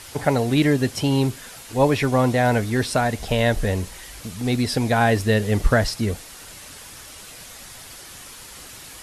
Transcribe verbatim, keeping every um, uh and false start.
kind of leader of the team. What was your rundown of your side of camp and maybe some guys that impressed you?